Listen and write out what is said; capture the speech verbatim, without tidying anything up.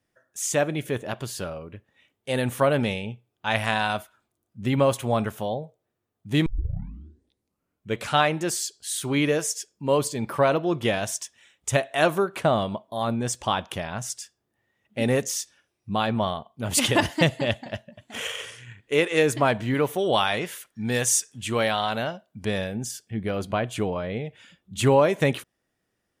seventy-fifth episode, and in front of me, I have the most wonderful, the the kindest, sweetest, most incredible guest to ever come on this podcast, and it's my mom. No, I'm just kidding. It is my beautiful wife, Miss Joyanna Binns, who goes by Joy. Joy, thank you.